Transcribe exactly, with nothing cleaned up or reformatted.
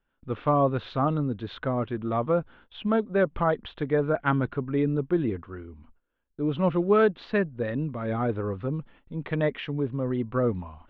The father, son, and the discarded lover smoked their pipes together amicably in the billiard room. There was not a word said then by either of them in connection with Marie Bromar.